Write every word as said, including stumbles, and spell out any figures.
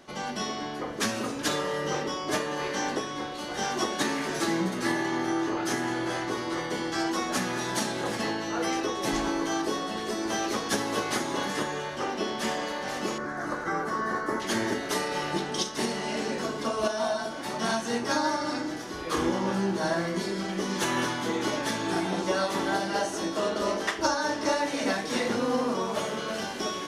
涙を流すことばかりだけど